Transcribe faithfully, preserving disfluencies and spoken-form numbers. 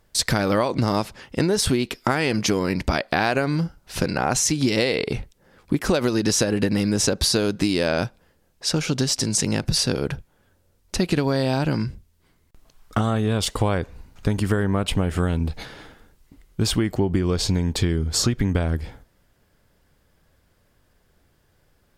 It's Kyler Altenhoff, and this week I am joined by Adam Fonacier. We cleverly decided to name this episode the uh, social distancing episode. Take it away, Adam. Ah, uh, yes, quite. Thank you very much, my friend. This week we'll be listening to Sleeping Bag.